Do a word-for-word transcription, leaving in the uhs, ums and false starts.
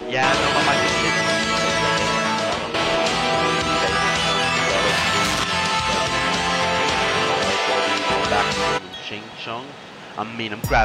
Ya no mamá que Ching Chong. I mean, I'm grabbing.